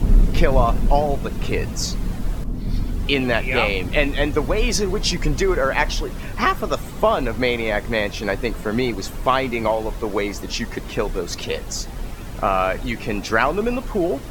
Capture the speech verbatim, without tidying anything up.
kill off all the kids in that yep. game. And and the ways in which you can do it are actually... Half of the fun of Maniac Mansion, I think, for me, was finding all of the ways that you could kill those kids. Uh, you can drown them in the pool,